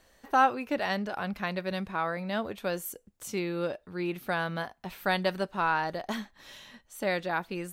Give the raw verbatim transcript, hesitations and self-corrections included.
Thought we could end on kind of an empowering note, which was to read from a friend of the pod, Sarah Jaffe's